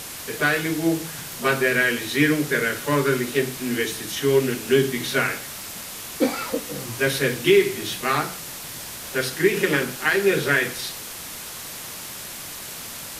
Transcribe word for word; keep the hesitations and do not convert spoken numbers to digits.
Beteiligung, wann der Realisierung der erforderlichen Investitionen nötig sei. Das Ergebnis war, dass Griechenland einerseits